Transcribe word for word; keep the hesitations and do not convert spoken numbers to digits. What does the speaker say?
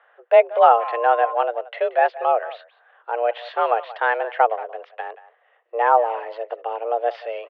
A big blow to know that one of the two best motors, on which so much time and trouble have been spent, now lies at the bottom of the sea.